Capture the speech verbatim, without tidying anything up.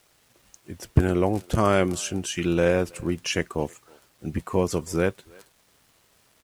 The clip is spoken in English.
It's been a long time since she last read Chekhov, and because of that